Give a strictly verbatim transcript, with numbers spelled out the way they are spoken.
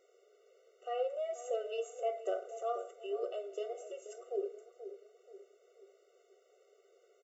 Pioneer Service Center, Southview and Genesis School.